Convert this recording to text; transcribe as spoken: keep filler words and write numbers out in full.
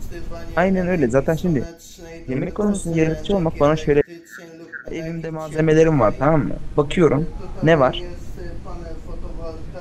Aynen öyle. Zaten şimdi yemek konusunda yaratıcı olmak bana şöyle, evimde malzemelerim var, tamam mı? Bakıyorum ne var?